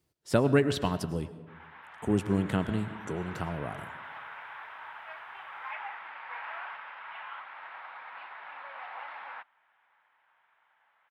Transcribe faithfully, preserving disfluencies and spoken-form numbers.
Celebrate responsibly. Coors Brewing Company, Golden, Colorado.